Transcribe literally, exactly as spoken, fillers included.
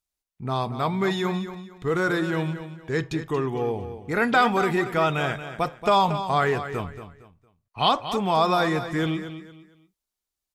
நாம் நம்மையும் பிறரையும் தேற்றிக்கொள்வோம். இரண்டாம் வருகைக்கான பத்தாம் ஆயத்தம். ஆத்தும ஆதாயத்தில்